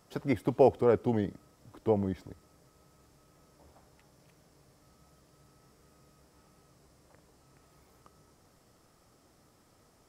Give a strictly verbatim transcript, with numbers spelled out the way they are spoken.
všetkých vstupov, ktoré tu mi k tomu išli.